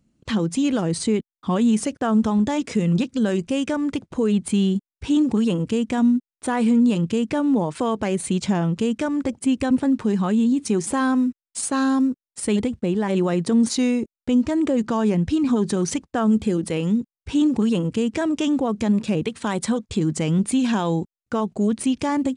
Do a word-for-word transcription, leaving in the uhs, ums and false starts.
投資來說，可以適當降低權益類基金的配置，偏股型基金、債券型基金和貨幣市場基金的資金分配可以依照三、三、四的比例為中樞，並根據個人偏好做適當調整。偏股型基金經過近期的快速調整之後，個股之間的